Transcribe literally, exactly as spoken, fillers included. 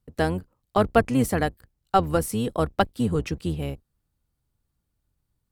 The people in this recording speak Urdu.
تنگ اور پتلی سڑک اب وسیع اور پکی ہو چکی ہے ۔